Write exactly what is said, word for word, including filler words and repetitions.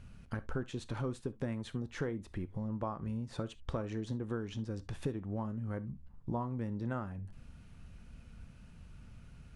I purchased a host of things from the tradespeople, and bought me such pleasures and diversions as befitted one who had long been denied.